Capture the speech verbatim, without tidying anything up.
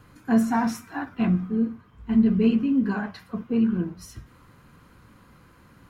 a Shasta temple, and a bathing ghat for pilgrims.